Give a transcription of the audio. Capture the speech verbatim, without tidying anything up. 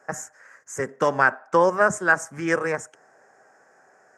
se toma todas las birrias